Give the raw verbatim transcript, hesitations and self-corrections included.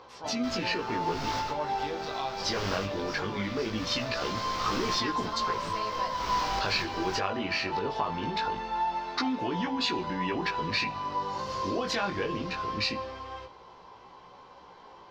经济社会文明，江南古城与魅力新城和谐共存。它是国家历史文化名城，中国优秀旅游城市，国家园林城市。